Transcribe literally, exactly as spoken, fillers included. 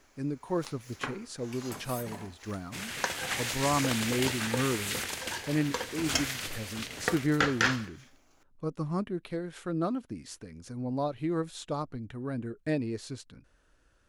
In the course of the chase, a little child is drowned, a Brahmin maiden murdered, and an aged peasant severely wounded. But the hunter cares for none of these things and will not hear of stopping to render any assistance.